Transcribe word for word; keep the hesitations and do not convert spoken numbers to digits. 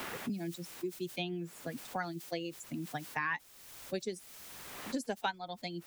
you know, just goofy things like twirling plates, things like that, which is just a fun little thing you